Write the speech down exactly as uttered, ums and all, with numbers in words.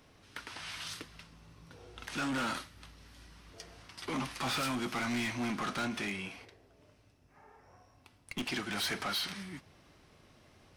Laura, bueno, pasó algo que para mí es muy importante y, y quiero que lo sepas.